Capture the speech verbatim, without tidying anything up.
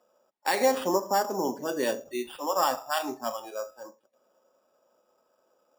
اگر شما فرد ممتازی هستید، شما راحت‌تر می‌توانید از